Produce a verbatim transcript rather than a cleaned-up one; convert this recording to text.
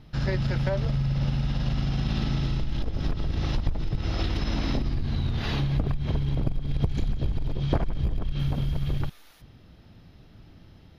Très très faible.